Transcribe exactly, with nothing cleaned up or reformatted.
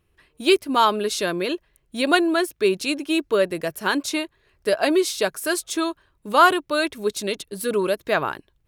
یِتھۍ معاملہٕ شٲمِل یِمن منٛز پیچیدگی پٲدٕ گژھان چھِ تہٕ أمِس شخصَس چھُ وارٕ پٲٹھۍ وٕچھنٕچ ضروٗرت پٮ۪وان۔